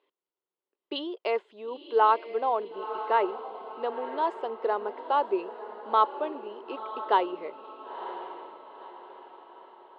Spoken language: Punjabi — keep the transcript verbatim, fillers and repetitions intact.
ਪੀ ਐੱਫ ਯੂ ਪਲਾਕ ਬਣਾਉਣ ਦੀ ਇਕਾਈ ਨਮੂਨਾ ਸੰਕ੍ਰਾਮਕਤਾ ਦੇ ਮਾਪਣ ਦੀ ਇੱਕ ਇਕਾਈ ਹੈ।